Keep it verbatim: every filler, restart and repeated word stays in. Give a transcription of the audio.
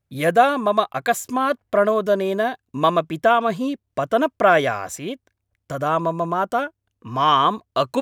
यदा मम अकस्मात् प्रणोदनेन मम पितामही पतनप्राया आसीत् तदा मम माता माम् अकुप्।